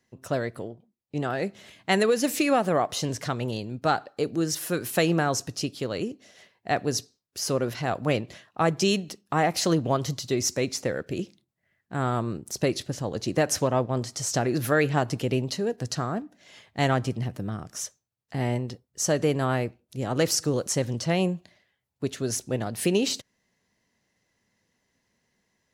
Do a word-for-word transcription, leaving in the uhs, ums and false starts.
clerical, you know. And there was a few other options coming in, but it was for females particularly. That was sort of how it went. I did – I actually wanted to do speech therapy, um, speech pathology. That's what I wanted to study. It was very hard to get into at the time, and I didn't have the marks. And so then I – yeah, I left school at seventeen, which was when I'd finished.